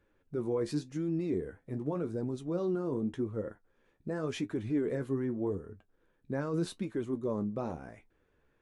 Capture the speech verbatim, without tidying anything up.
The voices drew near, and one of them was well known to her. Now she could hear every word. Now the speakers were gone by.